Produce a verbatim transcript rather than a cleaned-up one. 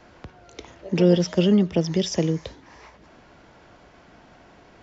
джой расскажи мне про сбер салют